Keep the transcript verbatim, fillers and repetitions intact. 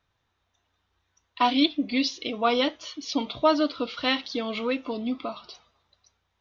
Harry, Gus et Wyatt sont trois autres frères qui ont joué pour Newport.